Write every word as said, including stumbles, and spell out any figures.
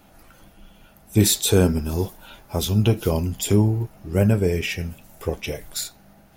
This terminal has undergone two renovation projects.